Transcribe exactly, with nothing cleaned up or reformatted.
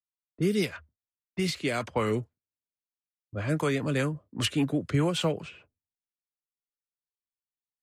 Det der, det skal jeg prøve. Hvad han går hjem og laver? Måske en god pebersovs?